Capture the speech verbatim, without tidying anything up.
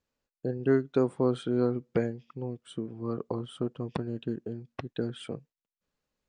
Indeed, the first real banknotes were also denominated in Peterson.